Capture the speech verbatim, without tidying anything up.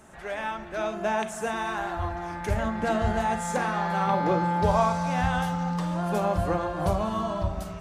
Dreamt of that sound, dreamt of that sound. I was walking far from home.